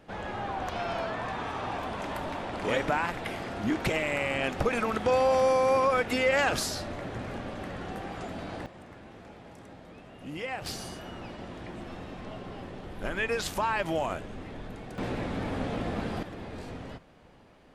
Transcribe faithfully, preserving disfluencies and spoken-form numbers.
Way back. You can put it on the board. Yes. Yes. And it is five one.